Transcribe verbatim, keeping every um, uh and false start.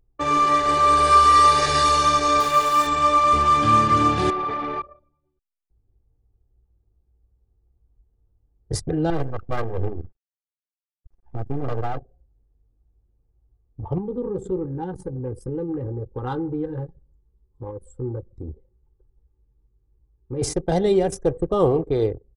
बिस्मिल्लाहिर्रहमानिर्रहीम। खातिन हज़रात, मुहम्मदुर रसूलुल्लाह सल्लल्लाहु अलैहि वसल्लम ने हमें कुरान दिया है और सुन्नत दी है। मैं इससे पहले ये अर्ज़ कर चुका हूँ कि